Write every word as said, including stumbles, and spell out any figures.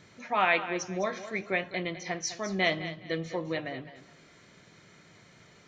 Pride was more frequent and intense for men than for women.